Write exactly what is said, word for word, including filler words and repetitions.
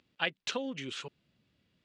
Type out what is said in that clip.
I told you so.